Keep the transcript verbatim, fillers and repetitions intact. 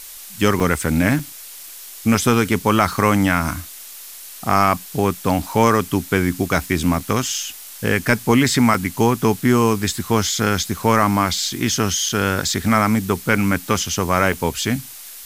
Γιώργο Ρεφενέ, γνωστό εδώ και πολλά χρόνια από τον χώρο του παιδικού καθίσματος. Ε, κάτι πολύ σημαντικό, το οποίο δυστυχώς στη χώρα μας ίσως συχνά να μην το παίρνουμε τόσο σοβαρά υπόψη.